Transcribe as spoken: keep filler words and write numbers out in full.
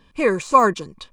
Here, Sergeant.